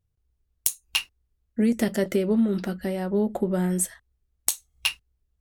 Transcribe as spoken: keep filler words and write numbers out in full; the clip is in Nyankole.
Rwita akateebo omu mpaka yaabo y'okubanza.